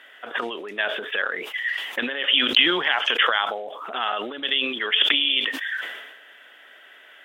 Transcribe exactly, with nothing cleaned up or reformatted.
absolutely necessary. And then if you do have to travel, uh, limiting your speed,